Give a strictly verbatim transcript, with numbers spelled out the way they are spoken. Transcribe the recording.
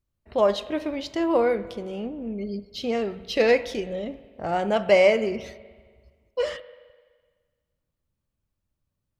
Plot pra filme de terror, que nem a gente tinha o Chuck, né? A Annabelle.